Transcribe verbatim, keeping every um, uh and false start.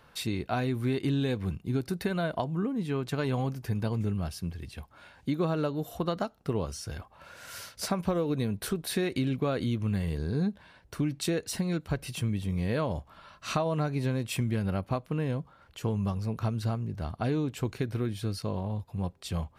아이브의 일레븐 이것도 되나요? 아, 물론이죠. 제가 영어도 된다고 늘 말씀드리죠. 이거 하려고 호다닥 들어왔어요. 삼팔오구 님 투투의 일과 이분의 일 둘째 생일 파티 준비 중이에요. 하원하기 전에 준비하느라 바쁘네요. 좋은 방송 감사합니다. 아유 좋게 들어주셔서 고맙죠.